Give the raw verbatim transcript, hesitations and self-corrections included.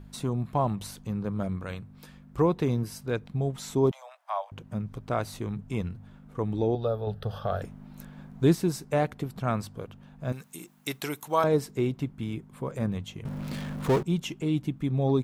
calcium pumps in the membrane, proteins that move sodium out and potassium in from low level to high. This is active transport, and it requires A T P for energy. For each A T P molecule